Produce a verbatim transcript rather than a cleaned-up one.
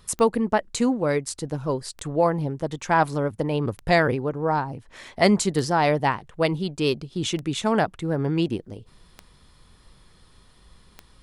spoken but two words to the host to warn him that a traveler of the name of Perry would arrive, and to desire that, when he did, he should be shown up to him immediately.